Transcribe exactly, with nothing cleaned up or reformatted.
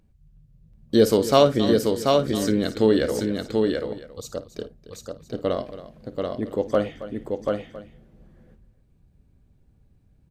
いや、そう、サーフィン、いや、そう、サーフィンするには遠いやろ。するには遠いやろ。使って、使って。だから、だから、よくわかれ、よくわかれ。